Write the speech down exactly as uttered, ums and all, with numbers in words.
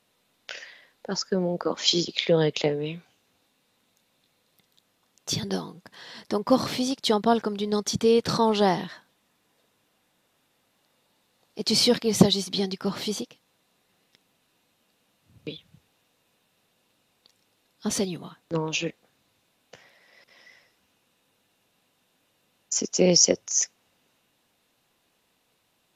Parce que mon corps physique le réclamait. Tiens donc, ton corps physique, tu en parles comme d'une entité étrangère. Es-tu sûr qu'il s'agisse bien du corps physique? Oui. Enseigne-moi. Non, je... C'était cette